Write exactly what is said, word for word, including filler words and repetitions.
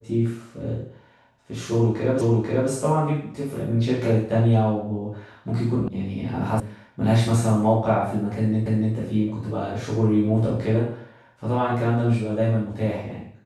في في الشغل وكده شغل وكده بس طبعا دي بتفرق من شركة للتانية وممكن يكون يعني على حسب ملهاش مثلا موقع في المكان اللي انت اللي انت فيه ممكن تبقى شغل ريموت او كده. فطبعا الكلام ده مش بيبقى دايما متاح يعني.